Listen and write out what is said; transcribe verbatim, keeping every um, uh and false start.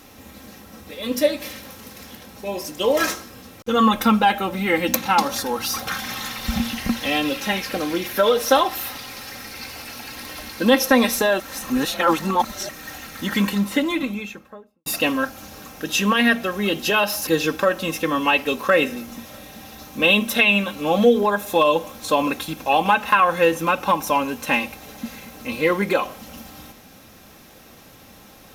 the intake, close the door. Then I'm going to come back over here and hit the power source. And the tank's going to refill itself. The next thing it says, you can continue to use your protein skimmer, but you might have to readjust because your protein skimmer might go crazy. Maintain normal water flow, so I'm going to keep all my power heads and my pumps on the tank. And here we go.